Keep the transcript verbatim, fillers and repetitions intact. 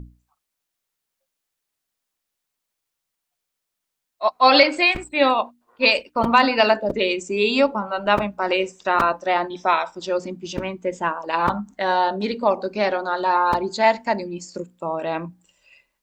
Ho, ho l'esempio che convalida la tua tesi. Io quando andavo in palestra tre anni fa, facevo semplicemente sala, eh, mi ricordo che erano alla ricerca di un istruttore.